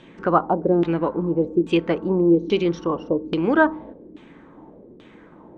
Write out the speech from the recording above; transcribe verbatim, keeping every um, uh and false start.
аграрного университета имени Шириншо Шолтимура